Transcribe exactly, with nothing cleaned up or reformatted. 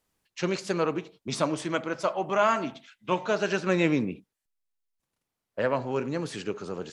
Čo my chceme robiť? My sa musíme predsa obrániť, dokázať, že sme nevinní. A ja vám hovorím, nemusíš dokazovať, že